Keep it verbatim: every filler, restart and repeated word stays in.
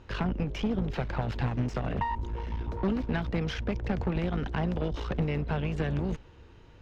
kranken Tieren verkauft haben soll. Und nach dem spektakulären Einbruch in den Pariser Louvre